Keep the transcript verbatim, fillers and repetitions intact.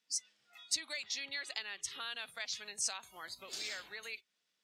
two great juniors and a ton of freshmen and sophomores, but we are really